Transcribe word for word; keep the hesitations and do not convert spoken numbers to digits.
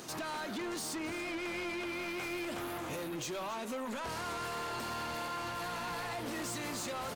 star you see. Enjoy the ride, this is your